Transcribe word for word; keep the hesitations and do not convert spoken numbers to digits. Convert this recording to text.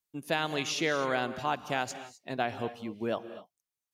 and family share around podcast, and I hope you will.